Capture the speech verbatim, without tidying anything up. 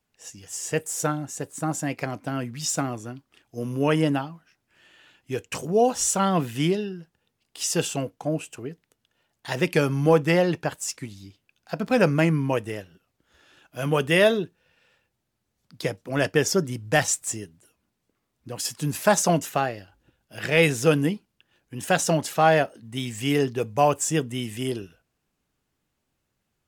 il y a sept cents, sept cent cinquante ans, huit cents ans, au Moyen Âge, il y a trois cents villes qui se sont construites avec un modèle particulier, à peu près le même modèle. Un modèle, on appelle ça des bastides. Donc, c'est une façon de faire raisonnée, une façon de faire des villes, de bâtir des villes